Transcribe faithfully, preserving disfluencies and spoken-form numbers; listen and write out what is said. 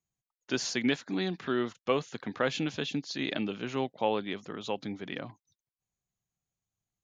This significantly improved both the compression efficiency and the visual quality of the resulting video.